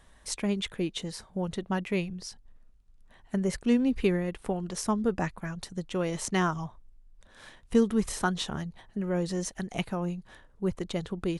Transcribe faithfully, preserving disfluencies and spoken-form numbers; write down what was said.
strange creatures haunted my dreams, and this gloomy period formed a sombre background to the joyous now, filled with sunshine and roses and echoing with the gentle beat